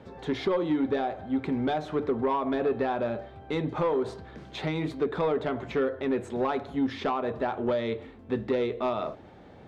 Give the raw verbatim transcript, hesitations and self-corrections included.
to show you that you can mess with the raw metadata in post, change the color temperature, and it's like you shot it that way the day of.